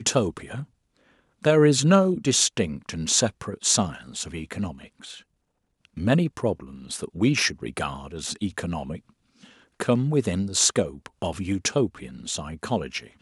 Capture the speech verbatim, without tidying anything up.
utopia, there is no distinct and separate science of economics. Many problems that we should regard as economic come within the scope of utopian psychology.